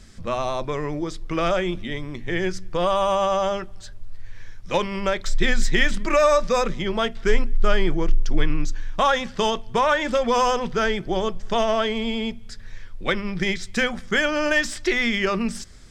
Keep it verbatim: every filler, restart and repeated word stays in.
Barber was playing his part. The next is his brother, you might think they were twins. I thought by the world they would fight. When these two Philistines